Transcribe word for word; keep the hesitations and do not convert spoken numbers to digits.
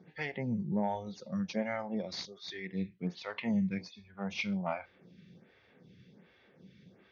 Participating loans are generally associated with certain indexed universal life.